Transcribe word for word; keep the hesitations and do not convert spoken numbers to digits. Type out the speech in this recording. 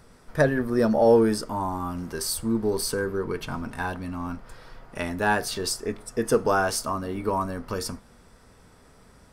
Competitively, I'm always on the Swooble server, which I'm an admin on, and that's just, it's, it's a blast on there. You go on there and play some